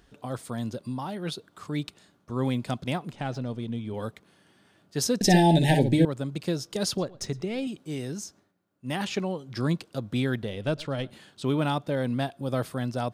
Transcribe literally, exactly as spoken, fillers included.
Our friends at Myers Creek Brewing Company out in Cazenovia, New York, to sit down and have a beer with them, because guess what? Today is National Drink a Beer Day. That's right. So we went out there and met with our friends out